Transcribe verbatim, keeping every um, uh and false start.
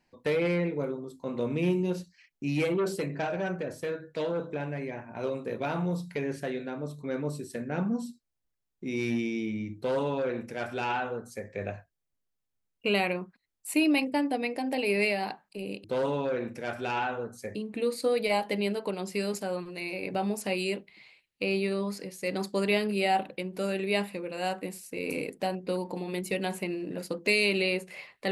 hotel o algunos condominios, y ellos se encargan de hacer todo el plan allá, a dónde vamos, qué desayunamos, comemos y cenamos, y todo el traslado, etcétera. Claro. Sí, me encanta, me encanta la idea. Eh, Todo el traslado, etcétera. incluso ya teniendo conocidos a donde vamos a ir, ellos este, nos podrían guiar en todo el viaje, ¿verdad? Este, tanto como mencionas en los hoteles, tal